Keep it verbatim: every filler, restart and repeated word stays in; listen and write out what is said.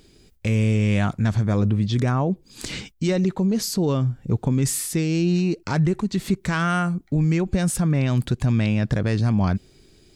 É, na favela do Vidigal. E ali começou. Eu comecei a decodificar o meu pensamento também através da moda.